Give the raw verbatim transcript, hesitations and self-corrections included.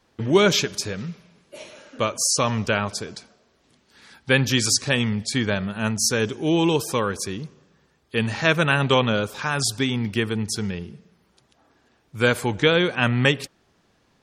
worshipped him, but some doubted. Then Jesus came to them and said, "All authority in heaven and on earth has been given to me. Therefore go and make